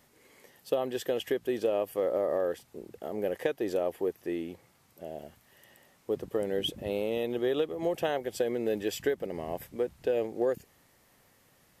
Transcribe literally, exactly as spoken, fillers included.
So I'm just going to strip these off, or, or, or I'm going to cut these off with the uh, with the pruners, and it'll be a little bit more time consuming than just stripping them off, but uh, worth